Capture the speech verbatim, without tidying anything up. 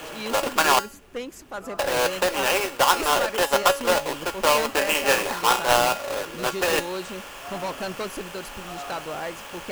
E os servidores têm que se fazer presente para esclarecer a sua dúvida, porque no dia de hoje, convocando todos os servidores públicos estaduais, porque